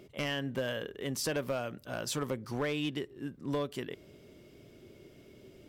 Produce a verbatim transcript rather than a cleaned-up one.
and the instead of a, a sort of a grayed look, it